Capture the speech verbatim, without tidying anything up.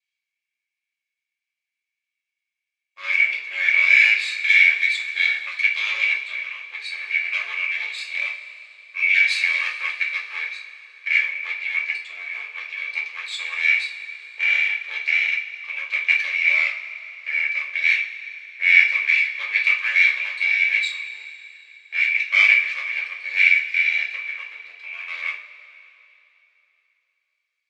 A ver, mi primera es, eh, pienso que más que todo el estudio no puede ser de una buena universidad. Una universidad en la cual tenga pues eh, un buen nivel de estudio, un buen nivel de profesores, eh, pues de, como tal de calidad eh, también. Eh, también pues mi otra prioridad, como te dije, son eh, mis padres, mi familia, porque eh, también lo conduco como una gran